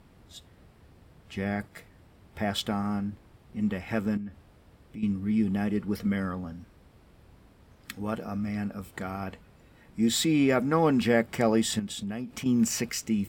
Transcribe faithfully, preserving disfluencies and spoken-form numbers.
Jack passed on into heaven, being reunited with Marilyn. What a man of God. You see, I've known Jack Kelly since nineteen sixty-three.